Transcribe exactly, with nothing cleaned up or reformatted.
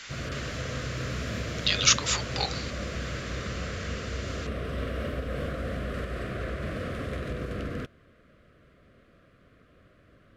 Дедушка футбол.